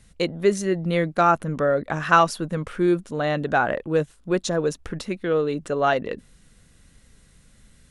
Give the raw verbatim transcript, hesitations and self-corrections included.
It visited near Gothenburg a house with improved land about it, with which I was particularly delighted.